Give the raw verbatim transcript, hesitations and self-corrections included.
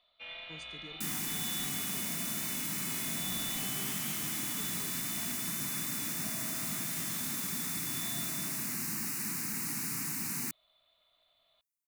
Posteriormente,